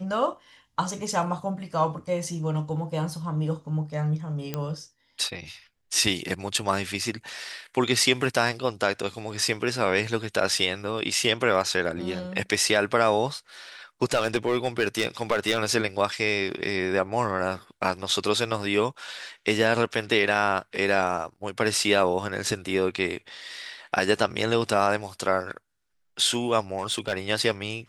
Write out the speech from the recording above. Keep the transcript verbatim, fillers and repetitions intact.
hace que sea más complicado porque decís, bueno, ¿cómo quedan sus amigos? ¿Cómo quedan mis amigos? Sí, sí, es mucho más difícil porque siempre estás en contacto, es como que siempre sabes lo que está haciendo y siempre va a ser alguien Mm, especial para vos, justamente porque compartí- compartieron ese lenguaje eh, de amor, ¿verdad? A nosotros se nos dio, ella de repente era, era muy parecida a vos en el sentido de que a ella también le gustaba demostrar su amor, su cariño hacia mí